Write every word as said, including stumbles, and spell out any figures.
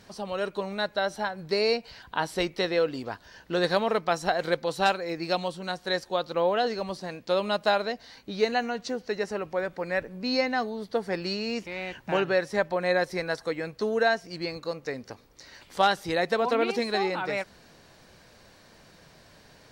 Vamos a moler con una taza de aceite de oliva. Lo dejamos repasar, reposar, eh, digamos, unas tres, cuatro horas, digamos, en toda una tarde. Y en la noche usted ya se lo puede poner bien a gusto, feliz, volverse a poner así en las coyunturas y bien contento. Fácil. Ahí te va a traer los ingredientes. A ver.